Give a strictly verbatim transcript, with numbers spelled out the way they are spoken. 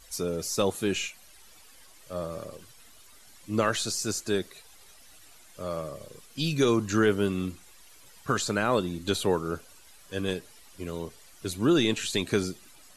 It's a selfish, uh, narcissistic, uh, ego-driven personality disorder, and it, you know, is really interesting because